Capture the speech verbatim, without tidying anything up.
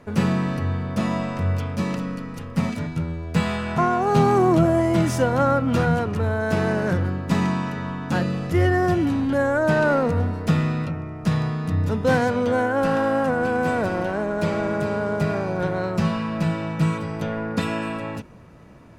Always on my mind. I didn't know about love.